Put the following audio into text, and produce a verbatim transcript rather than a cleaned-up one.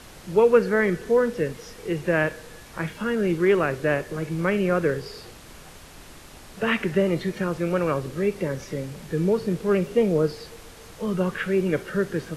what was very important is that I finally realized that, like many others, back then in two thousand one when I was breakdancing, the most important thing was all about creating a purpose of